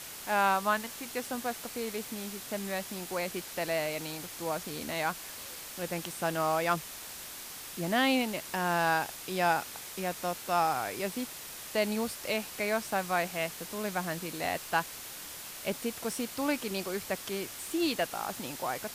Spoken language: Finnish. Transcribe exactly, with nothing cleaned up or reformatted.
Ää, vaan että sit jos on paska fiilis, niin sit se myös niinku esittelee ja niinku tuo siinä ja jotenkin sanoo ja, ja näin. Ää, ja, ja, tota, ja sitten just ehkä jossain vaiheessa tuli vähän silleen, että et sit kun siitä tulikin niinku yhtäkkiä siitä taas niinku aika